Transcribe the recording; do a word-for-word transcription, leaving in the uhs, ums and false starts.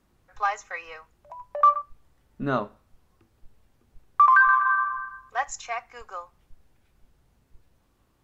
Replies for you. No. Let's check Google.